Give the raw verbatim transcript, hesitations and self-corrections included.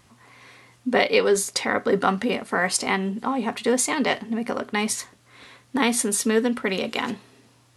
But it was terribly bumpy at first, and all you have to do is sand it to make it look nice, nice and smooth and pretty again.